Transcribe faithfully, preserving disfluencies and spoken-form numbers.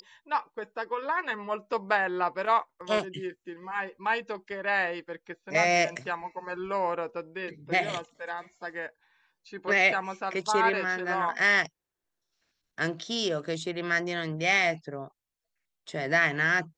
No, questa collana è molto bella, però voglio Eh, dirti, mai, mai toccherei perché sennò eh, diventiamo come loro, ti ho detto, io la eh, speranza che ci que- possiamo che ci salvare ce rimandano, l'ho. eh, anch'io che ci rimandino indietro. Cioè, dai, un attimo.